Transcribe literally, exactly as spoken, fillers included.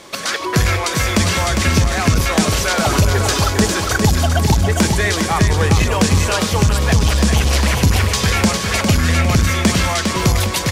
It's a daily operation. You know, son, show respect.